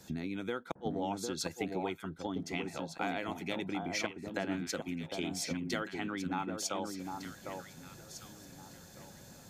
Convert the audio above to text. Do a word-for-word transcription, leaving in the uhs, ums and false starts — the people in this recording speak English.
Now, you know, there are a couple of losses, I think, away from pulling Tannehill. I, I don't think anybody would be shocked if that ends up being the case. I mean, Derrick Henry, not himself.